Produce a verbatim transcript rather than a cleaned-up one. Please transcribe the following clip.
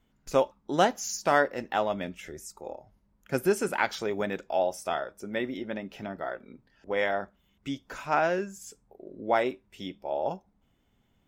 So let's start in elementary school, because this is actually when it all starts, and maybe even in kindergarten, where because white people